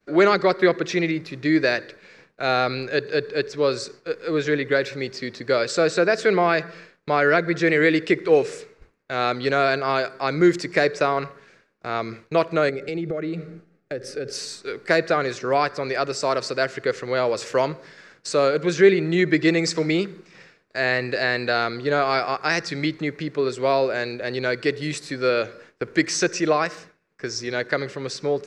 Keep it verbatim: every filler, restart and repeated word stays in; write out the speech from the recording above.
When I got the opportunity to do that, um, it, it, it was it was really great for me to to go. So so that's when my my rugby journey really kicked off. Um, you know, and I, I moved to Cape Town, um, not knowing anybody. It's it's Cape Town is right on the other side of South Africa from where I was from. So it was really new beginnings for me, and and um, you know I, I had to meet new people as well, and and you know get used to the the big city life, because you know coming from a small